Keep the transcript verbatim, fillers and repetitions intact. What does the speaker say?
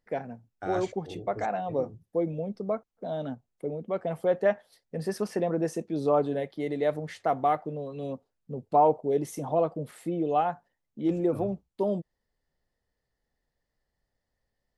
cara. Pô, eu curti pra caramba. Foi muito bacana. Foi muito bacana. Foi até... Eu não sei se você lembra desse episódio, né? Que ele leva uns tabaco no, no, no palco, ele se enrola com um fio lá e ele levou um tombo.